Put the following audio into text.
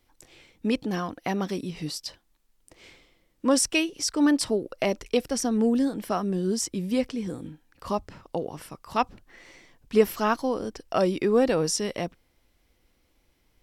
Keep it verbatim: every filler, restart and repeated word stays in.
Mit navn er Marie Høst. Måske skulle man tro, at eftersom muligheden for at mødes i virkeligheden, krop over for krop, bliver frarådet og i øvrigt også er